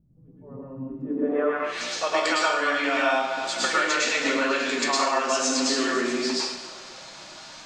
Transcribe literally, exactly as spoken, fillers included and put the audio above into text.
I'll be covering uh, some church religion guitar lessons series.